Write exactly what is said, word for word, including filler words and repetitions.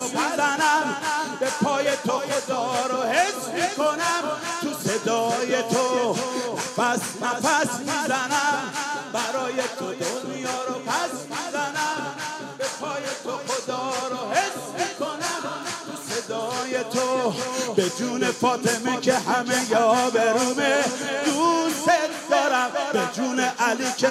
میزنم به پای تو خدا رو حس میکنم تو صدای تو نفس نفس میزنم برای تو دنیا رو پس میزنم به پای تو خدا رو حس میکنم تو صدای تو به جون فاطمه که همه یا برومه دوست دارم به جون علی که